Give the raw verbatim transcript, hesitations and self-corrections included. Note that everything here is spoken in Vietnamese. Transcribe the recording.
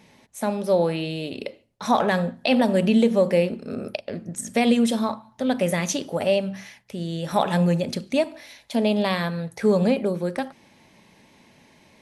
Xong rồi họ là em là người deliver cái ừm, value cho họ, tức là cái giá trị của em thì họ là người nhận trực tiếp. Cho nên là thường ấy, đối với các